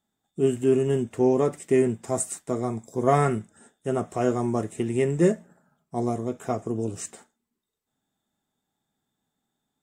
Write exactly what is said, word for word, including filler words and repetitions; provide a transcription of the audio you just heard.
өздөрүнүн Тоорат китебин тастыктаган Куран жана пайгамбар келгенде аларга капыр болушту.